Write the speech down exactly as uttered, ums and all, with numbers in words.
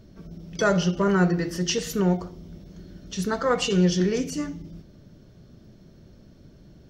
Также понадобится чеснок. Чеснока вообще не жалейте.